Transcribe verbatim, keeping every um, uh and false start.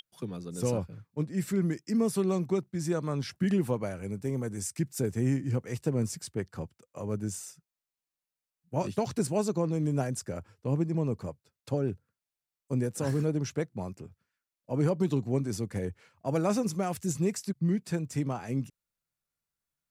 Auch immer so eine so. Sache. Und ich fühle mich immer so lang gut, bis ich an meinen Spiegel vorbeirenne. Und denke mir, das gibt's nicht. Hey, ich habe echt einmal ein Sixpack gehabt. Aber das war, doch, das war sogar noch in den neunziger. Da habe ich ihn immer noch gehabt. Toll. Und jetzt auch wieder dem Speckmantel. Aber ich habe mich dran gewohnt, ist okay. Aber lass uns mal auf das nächste Mythenthema eingehen.